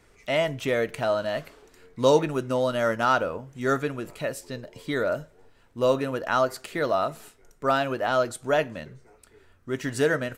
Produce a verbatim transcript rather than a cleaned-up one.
and Jared Kalanick. Logan with Nolan Arenado. Yervin with Keston Hiura. Logan with Alex Kirilloff. Brian with Alex Bregman. Richard Zitterman